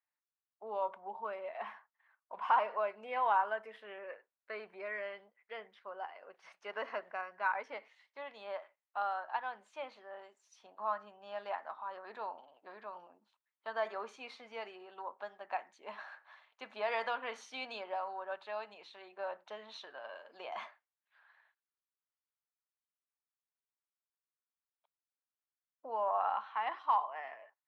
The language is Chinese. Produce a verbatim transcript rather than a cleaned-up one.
我不会耶，我怕我捏完了就是被别人认出来，我觉得很尴尬。而且就是你呃，按照你现实的情况去捏脸的话，有一种有一种像在游戏世界里裸奔的感觉，就别人都是虚拟人物，然后只有你是一个真实的脸。我还好哎，